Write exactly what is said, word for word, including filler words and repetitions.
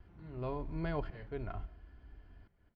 อืมแล้วไม่โอเคขึ้นเหรอ